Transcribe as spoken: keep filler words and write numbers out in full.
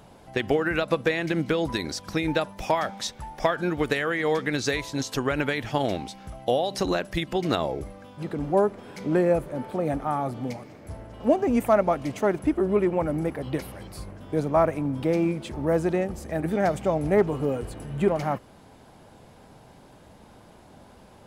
They boarded up abandoned buildings, cleaned up parks, partnered with area organizations to renovate homes, all to let people know you can work, live, and play in Osborn. One thing you find about Detroit is people really want to make a difference. There's a lot of engaged residents, and if you don't have strong neighborhoods, you don't have